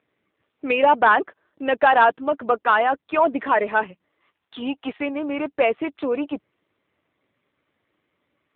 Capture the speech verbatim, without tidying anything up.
ਮੇਰਾ ਬੈਂਕ ਨਕਾਰਾਤਮਕ ਬਕਾਇਆ ਕਿਉਂ ਦਿਖਾ ਰਿਹਾ ਹੈ? ਕੀ ਕਿਸੇ ਨੇ ਮੇਰੇ ਪੈਸੇ ਚੋਰੀ ਕੀਤੇ?